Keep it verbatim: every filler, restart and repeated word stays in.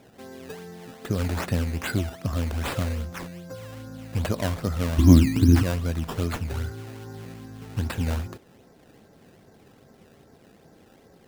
to understand the truth behind her silence, and to offer her a heart that has already chosen her, and tonight,